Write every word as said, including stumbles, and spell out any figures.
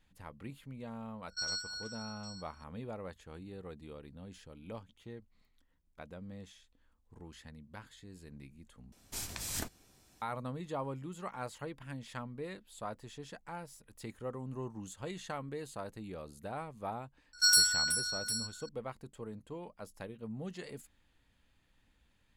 تبریک میگم از طرف خودم و همه برای بچه‌های رادیو آرینا، ان شاءالله که قدمش روشنی بخش زندگیتون. برنامه جوالدوز رو عصرهای پنجشنبه ساعت شش عصر، تکرار اون رو روزهای شنبه ساعت یازده و سه شنبه ساعت نه صبح به وقت تورنتو از طریق موج اف